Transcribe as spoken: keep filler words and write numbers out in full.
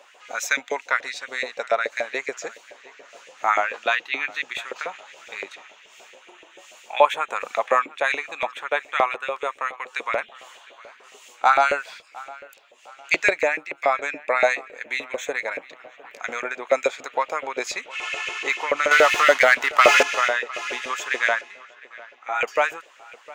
Sample কাঠ হিসেবে এটা তারা এখানে রেখেছে। আর লাইটিং এর যে বিষয়টা এই যে অসাধারণ, আপনারা চাইলে কিন্তু নকশাটা একটু আলাদাভাবে আপনারা করতে পারেন। আর এটার গ্যারান্টি পাবেন প্রায় বিশ বছরের গ্যারান্টি। আমি অলরেডি দোকানদার সাথে কথা বলেছি, এই কর্নারে আপনারা গ্যারান্টি পাবেন প্রায় বিশ বছরের গ্যারান্টি। আর প্রাইস